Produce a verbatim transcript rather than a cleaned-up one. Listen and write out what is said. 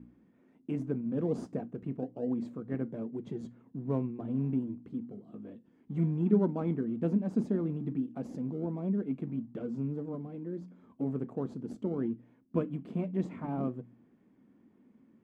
is the middle step that people always forget about, which is reminding people of it. You need a reminder. It doesn't necessarily need to be a single reminder. It could be dozens of reminders over the course of the story, but you can't just have